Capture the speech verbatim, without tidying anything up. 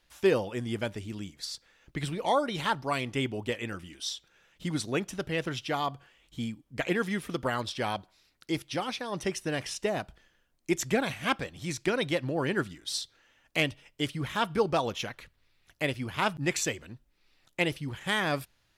fill in the event that he leaves. Because we already had Brian Daboll get interviews. He was linked to the Panthers job. He got interviewed for the Browns job. If Josh Allen takes the next step, it's going to happen. He's going to get more interviews. And if you have Bill Belichick, and if you have Nick Saban, and if you have